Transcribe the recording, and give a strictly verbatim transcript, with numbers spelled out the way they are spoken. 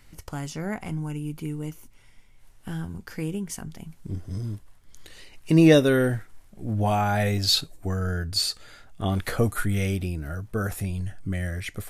with pleasure, and what do you do with um, creating something? Mm-hmm. Any other wise words on co-creating or birthing marriage before